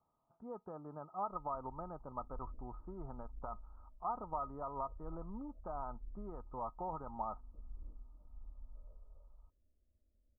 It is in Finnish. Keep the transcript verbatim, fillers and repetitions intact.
tieteellinen arvailumenetelmä perustuu siihen, että arvailijalla ei ole mitään tietoa kohdemaasta.